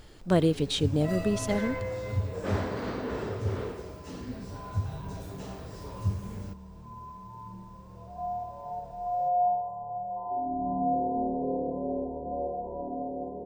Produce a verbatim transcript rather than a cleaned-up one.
But if it should never be settled?